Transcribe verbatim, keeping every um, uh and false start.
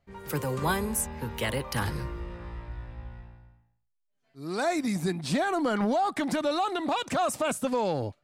For the ones who get it done. Ladies and gentlemen, welcome to the London Podcast Festival.